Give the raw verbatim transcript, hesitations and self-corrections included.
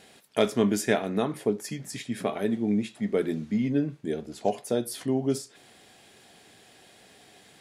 Als man bisher annahm, vollzieht sich die Vereinigung nicht wie bei den Bienen während des Hochzeitsfluges,